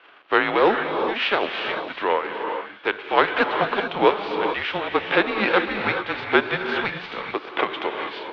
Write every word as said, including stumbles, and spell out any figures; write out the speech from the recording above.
Very well, you shall take the drive. Then five pence will come to us, and you shall have a penny every week to spend in sweets down at the post office.